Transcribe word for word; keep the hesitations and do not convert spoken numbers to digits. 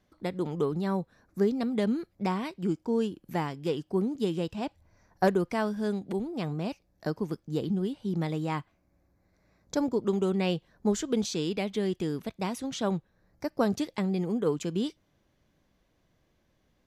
đã đụng độ nhau với nắm đấm, đá, dùi cui và gậy quấn dây gai thép ở độ cao hơn bốn nghìn mét ở khu vực dãy núi Himalaya. Trong cuộc đụng độ này, một số binh sĩ đã rơi từ vách đá xuống sông. Các quan chức an ninh Ấn Độ cho biết.